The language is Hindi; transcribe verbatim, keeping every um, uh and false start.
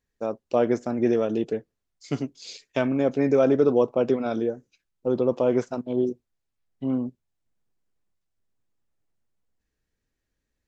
साथ पाकिस्तान की दिवाली पे। हमने अपनी दिवाली पे तो बहुत पार्टी बना लिया, अभी थोड़ा पाकिस्तान में भी। हम्म।